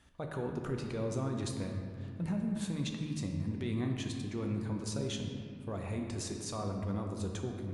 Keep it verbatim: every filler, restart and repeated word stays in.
I caught the pretty girl's eye just then, and having finished eating and being anxious to join the conversation, for I hate to sit silent when others are talking,